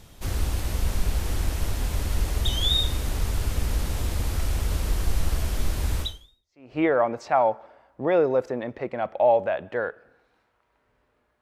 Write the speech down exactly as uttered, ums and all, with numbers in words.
Here on the towel, really lifting and picking up all of that dirt.